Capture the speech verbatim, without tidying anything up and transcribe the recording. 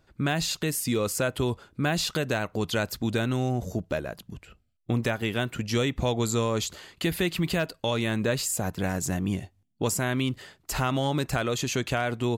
مشق سیاست و مشق در قدرت بودن و خوب بلد بود. اون دقیقاً تو جایی پا گذاشت که فکر میکرد آیندهش صدر اعظمیه. واسه همین تمام تلاششو کرد و